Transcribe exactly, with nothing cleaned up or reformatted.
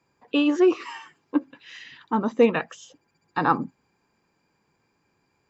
easy. I'm a phoenix, and I'm